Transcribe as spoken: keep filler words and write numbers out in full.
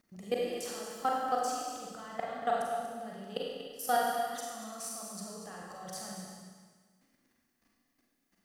धेरै छलफलपछि तुकाराम र सुन्दरीले सरकारसँग सम्झौता गर्छन्।